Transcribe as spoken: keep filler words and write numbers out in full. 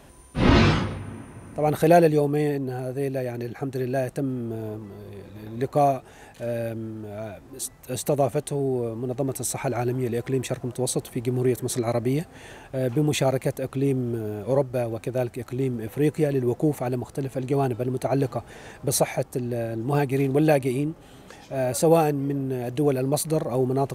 طبعا خلال اليومين هذيل يعني الحمد لله تم لقاء استضافته منظمة الصحة العالمية لإقليم شرق المتوسط في جمهورية مصر العربية بمشاركة إقليم أوروبا وكذلك إقليم إفريقيا للوقوف على مختلف الجوانب المتعلقة بصحة المهاجرين واللاجئين سواء من الدول المصدر أو مناطق